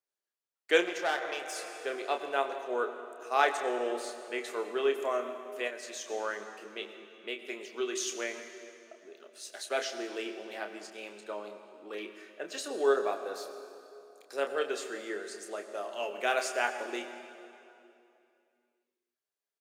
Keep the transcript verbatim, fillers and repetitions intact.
Going to be track meets, going to be up and down the court, high totals, makes for really fun fantasy scoring, can make, make things really swing, you know, especially late when we have these games going late. And just a word about this, because I've heard this for years, is like the, oh, we got to stack the late